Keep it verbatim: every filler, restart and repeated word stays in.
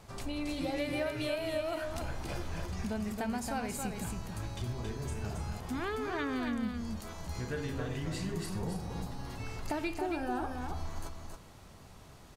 Mi vida le dio miedo. ¿Dónde está más suavecito? Qué morena está. Mm. ¿Qué tal, Lina? ¿Sí le gustó? Está rico, ¿verdad?